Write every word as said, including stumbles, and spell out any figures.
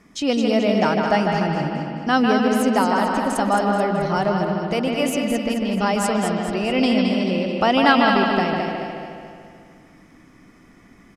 ಚಿಯಲಿಯರ್ end ಆಗ್ತಾ ಇದ್ದಂಗೆ ನಾವು ಎದುರಿಸಿದ ಆರ್ಥಿಕ ಸವಾಲುಗಳ ಭಾರವು ತೆರಿಗೆ ಸಿದ್ಧತೆ ನಿಭಾಯಿಸೋ ನನ್ನ ಪ್ರೇರಣೆಯ ಮೇಲೆ ಪರಿಣಾಮ ಬೀರ್ತಾ ಇದೆ.